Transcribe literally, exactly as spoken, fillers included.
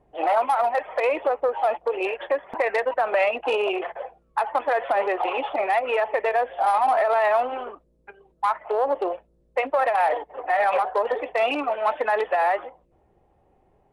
É uma, um respeito às soluções políticas, entendendo também que as contradições existem, né? E a federação, ela é um, um acordo temporário, né? É um acordo que tem uma finalidade